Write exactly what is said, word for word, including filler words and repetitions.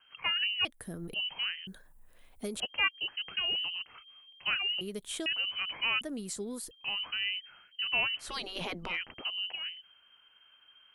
come in, and she, the children, the measles, Sweeney had